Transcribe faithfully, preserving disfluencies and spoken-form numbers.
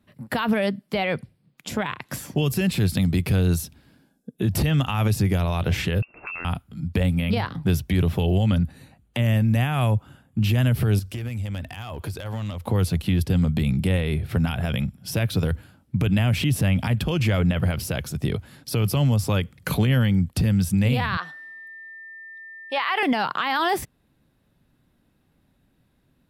covered their tracks. Well, it's interesting because Tim obviously got a lot of shit uh, banging yeah. this beautiful woman. And now Jennifer's giving him an out because everyone, of course, accused him of being gay for not having sex with her. But now she's saying, I told you I would never have sex with you. So it's almost like clearing Tim's name. Yeah. Yeah, I don't know. I honestly